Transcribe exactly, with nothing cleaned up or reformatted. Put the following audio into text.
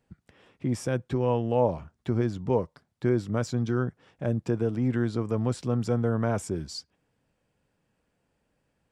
He said to Allah, to his book, to his messenger, and to the leaders of the Muslims and their masses,